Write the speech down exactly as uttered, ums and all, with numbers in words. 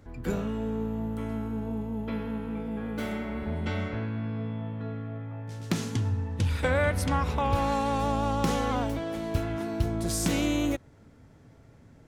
Go. It hurts my heart to see